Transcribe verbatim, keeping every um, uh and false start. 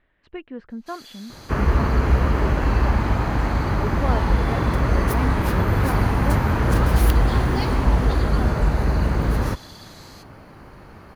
Conspicuous consumption